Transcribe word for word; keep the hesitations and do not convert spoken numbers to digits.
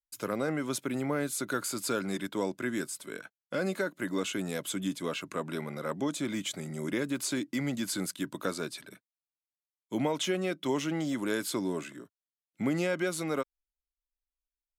сторонами воспринимается как социальный ритуал приветствия, а не как приглашение обсудить ваши проблемы на работе, личные неурядицы и медицинские показатели. Умолчание тоже не является ложью. Мы не обязаны